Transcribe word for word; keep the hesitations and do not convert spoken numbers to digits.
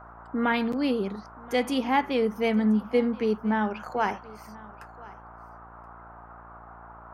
Mae'n wir, dydy heddiw ddim yn ddim byd mawr chwaith.